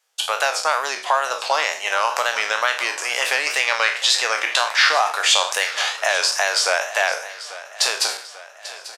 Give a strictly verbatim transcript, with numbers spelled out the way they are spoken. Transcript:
But that's not really part of the plan, you know. But I mean, there might be, if anything, I might just get like a dump truck or something as as that that to to